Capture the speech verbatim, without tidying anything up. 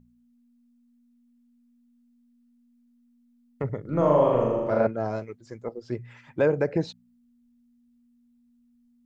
No, no, no, para nada, no te sientas así. La verdad que